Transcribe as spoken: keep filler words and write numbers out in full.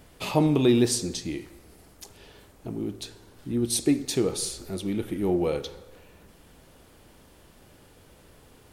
humbly listen to you, and we would, you would speak to us as we look at your word.